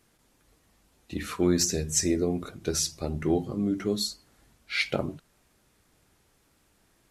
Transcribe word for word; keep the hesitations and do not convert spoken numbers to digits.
Die früheste Erzählung des Pandora-Mythos stammt